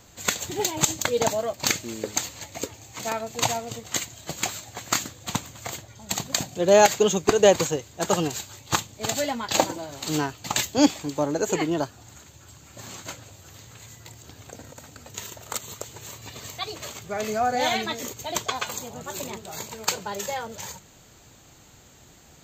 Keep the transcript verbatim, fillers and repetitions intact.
এটা বড় কাগজ কাগজ এটা আজ কোন শক্তিটা দেখাইতেছে এতক্ষণে এটা কইলা মাছ না হুম বড়টা তো দুনিয়াটা কাটি গালি হরে কাটি কাটি বাড়িটা